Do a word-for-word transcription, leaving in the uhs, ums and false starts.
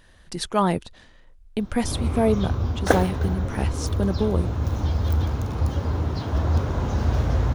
described impressed me very much as I have been impressed when a boy.